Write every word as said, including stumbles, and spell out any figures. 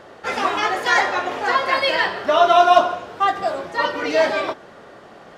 चल जल्दी कर। जाओ जाओ जाओ। हाथ करो। चल कुड़िए।